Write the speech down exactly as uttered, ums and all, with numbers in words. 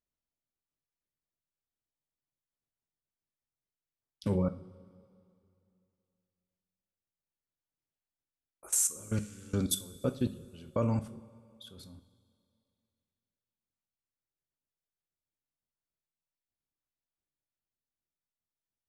Ouais. Ça, je, je ne saurais pas te dire. J'ai pas l'info sur ça.